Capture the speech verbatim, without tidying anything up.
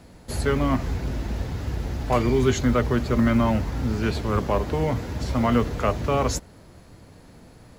Сцена. Погрузочный такой терминал здесь в аэропорту. Самолет Катар.